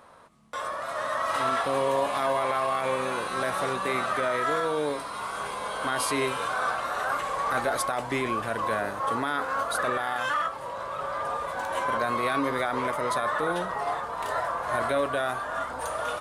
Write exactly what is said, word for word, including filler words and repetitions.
Untuk awal-awal level tiga itu masih agak stabil harga. Cuma setelah pergantian P P K M level satu harga udah